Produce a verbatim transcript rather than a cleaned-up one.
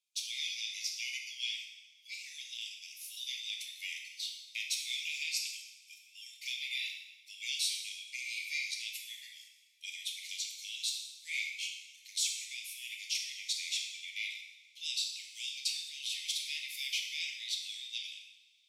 Toyota is leading the way. We hear a lot about fully electric vehicles, and Toyota has them, with more coming in. But we also know a B E V is not for everyone, whether it's because of cost, range, or concern about finding a charging station when you need it. Plus, the raw materials used to manufacture batteries are limited.